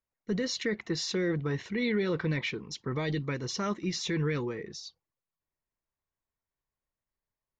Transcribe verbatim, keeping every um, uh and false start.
The district is served by three rail connections provided by the South Eastern Railways.